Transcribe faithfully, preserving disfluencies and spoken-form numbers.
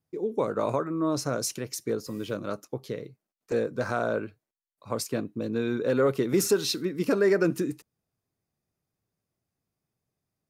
i år då? Har du några så här skräckspel som du känner att okej, okay, det, det här har skrämt mig nu? Eller okej, okay, vi, vi kan lägga den till...